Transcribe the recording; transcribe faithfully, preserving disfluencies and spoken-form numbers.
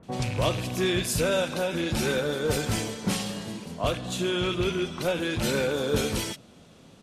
Vakti seherde açılır perde,